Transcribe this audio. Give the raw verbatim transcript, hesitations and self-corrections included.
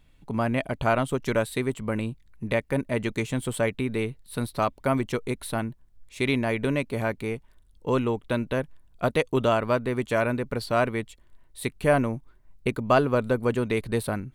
ਲੋਕਮਾਨਿਆ ਅਠਾਰਾਂ ਸੌ ਚੁਰਾਸੀ ਵਿੱਚ ਬਣੀ ਡੈੱਕਨ ਐਜੂਕੇਸ਼ਨ ਸੁਸਾਇਟੀ ਦੇ ਸੰਸਥਾਪਕਾਂ ਵਿੱਚੋਂ ਇੱਕ ਸਨ, ਸ਼੍ਰੀ ਨਾਇਡੂ ਨੇ ਕਿਹਾ ਕਿ ਉਹ ਲੋਕਤੰਤਰ ਅਤੇ ਉਦਾਰਵਾਦ ਦੇ ਵਿਚਾਰਾਂ ਦੇ ਪ੍ਰਸਾਰ ਵਿੱਚ ਸਿੱਖਿਆ ਨੂੰ ਇੱਕ ਬਲ ਵਰਧਕ ਵਜੋਂ ਦੇਖਦੇ ਸਨ।